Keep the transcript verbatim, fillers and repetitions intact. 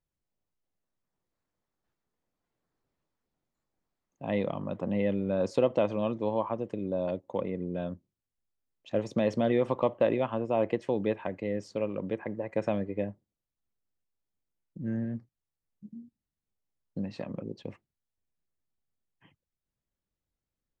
ايوه عامة هي الصورة بتاعت رونالدو وهو حاطط ال ال- مش عارف اسمها اسمها اليوفا كاب تقريبا، حاططها على كتفه وبيضحك، هي الصورة اللي بيضحك ضحكة سمكة كده. مم. ماشي يا عم بتشوف.